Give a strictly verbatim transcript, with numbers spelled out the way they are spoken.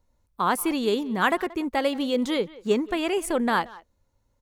ஆசிரியை நாடகத்தின் தலைவி என்று என் பெயரை சொன்னார்.